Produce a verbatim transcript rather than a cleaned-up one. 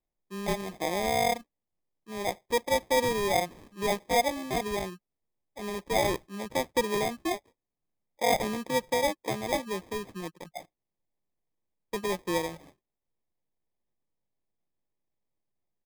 Manejar. Mira, ¿qué preferirías? ¿Viajar en un avión en el que hay muchas turbulencias o en un crucero con olas de seis metros? ¿Qué prefieres?